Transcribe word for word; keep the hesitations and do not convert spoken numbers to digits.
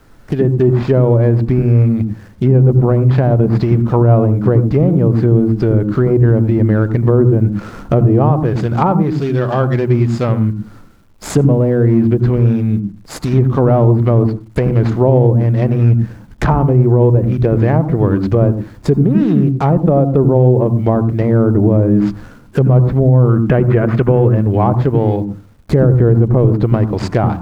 this show as being, you know, the brainchild of Steve Carell and Greg Daniels, who is the creator of the American version of The Office. And obviously there are going to be some similarities between Steve Carell's most famous role and any comedy role that he does afterwards. But to me, I thought the role of Mark Naird was a much more digestible and watchable character as opposed to Michael Scott.